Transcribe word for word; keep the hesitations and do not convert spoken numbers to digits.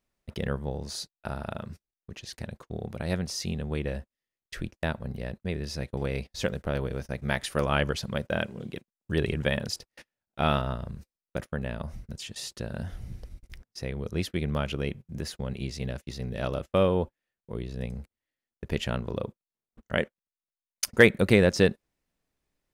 like intervals, um, which is kind of cool. But I haven't seen a way to tweak that one yet. Maybe there's like a way, certainly probably a way with like Max for Live or something like that. We'll get really advanced. Um, but for now, let's just uh, say, well, at least we can modulate this one easy enough using the L F O or using the pitch envelope. All right, great. Okay, that's it.